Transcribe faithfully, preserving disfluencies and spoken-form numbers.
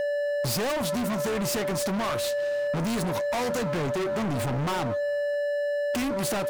Zelfs die van thirty seconds to Mars, want die is nog altijd beter dan die van Maan. Kink bestaat